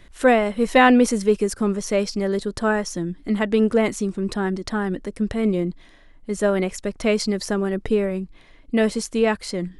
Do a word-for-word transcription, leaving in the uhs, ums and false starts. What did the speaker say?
Frere, who found Missus Vickers' conversation a little tiresome, and had been glancing from time to time at the companion, as though in expectation of someone appearing, noticed the action,